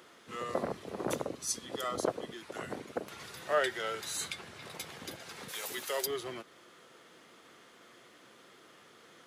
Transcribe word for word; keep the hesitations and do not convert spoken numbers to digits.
Uh, see you guys when we get there. Alright guys. Yeah, we thought we was on a